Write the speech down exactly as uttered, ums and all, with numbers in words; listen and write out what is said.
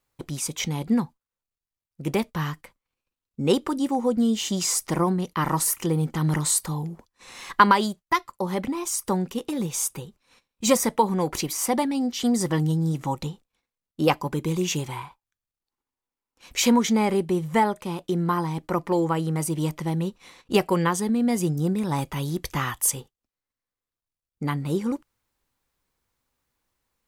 písečné dno. Kde pak? Nejpodivuhodnější stromy a rostliny tam rostou a mají tak ohebné stonky i listy, že se pohnou při sebemenším zvlnění vody, jako by byly živé. Všemožné ryby, velké i malé, proplouvají mezi větvemi, jako na zemi mezi nimi létají ptáci. Na nejhlub